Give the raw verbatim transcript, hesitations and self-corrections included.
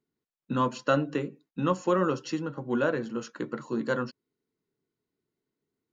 No obstante, no fueron los chismes populares los que perjudicaron su carrera.